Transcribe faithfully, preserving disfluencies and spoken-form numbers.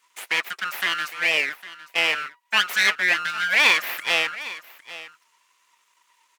that's a concern as well. Um, for example, in the U S, um,